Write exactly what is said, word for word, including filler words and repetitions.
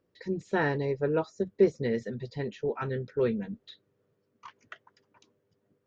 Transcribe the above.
concern over loss of business and potential unemployment.